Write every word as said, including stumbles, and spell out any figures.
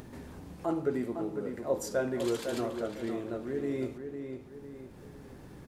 Unbelievable, Unbelievable work, outstanding work in our country, and I'm really, really